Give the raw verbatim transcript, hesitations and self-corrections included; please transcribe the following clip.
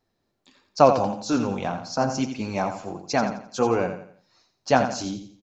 赵同，字汝阳，山西平阳府绛州人，匠籍，